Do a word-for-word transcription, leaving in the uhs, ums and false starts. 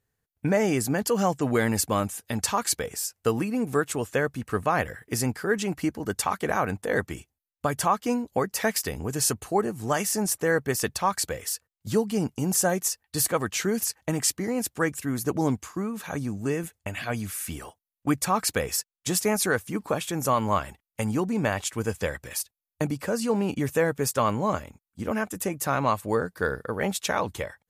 May is Mental Health Awareness Month, and Talkspace, the leading virtual therapy provider, is encouraging people to talk it out in therapy. By talking or texting with a supportive, licensed therapist at Talkspace, you'll gain insights, discover truths, and experience breakthroughs that will improve how you live and how you feel. With Talkspace, just answer a few questions online, and you'll be matched with a therapist. And because you'll meet your therapist online, you don't have to take time off work or arrange childcare.